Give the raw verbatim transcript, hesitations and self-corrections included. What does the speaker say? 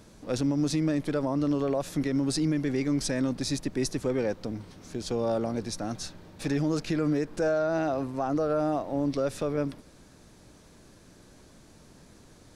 Also man muss immer entweder wandern oder laufen gehen, man muss immer in Bewegung sein und das ist die beste Vorbereitung für so eine lange Distanz. Für die hundert Kilometer Wanderer und Läufer